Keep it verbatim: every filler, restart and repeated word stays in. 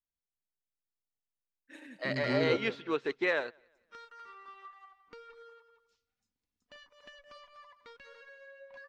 É, é, é isso que você quer?